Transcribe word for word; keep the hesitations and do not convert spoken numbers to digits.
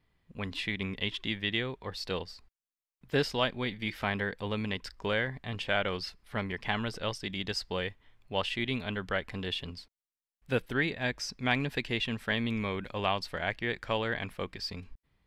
when shooting H D video or stills. This lightweight viewfinder eliminates glare and shadows from your camera's L C D display while shooting under bright conditions. The three X magnification framing mode allows for accurate color and focusing.